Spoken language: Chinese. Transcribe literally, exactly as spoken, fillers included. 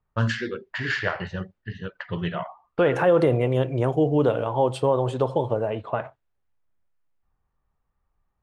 端吃这个芝士啊这些这些这个味道。对，它有点黏黏黏糊糊的，然后所有东西都混合在一块。